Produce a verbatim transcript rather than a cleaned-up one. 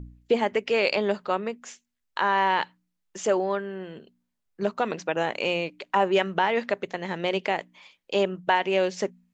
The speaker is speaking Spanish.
Fíjate que en los cómics, ah, según los cómics, ¿verdad? Eh, habían varios Capitanes América en varios sectores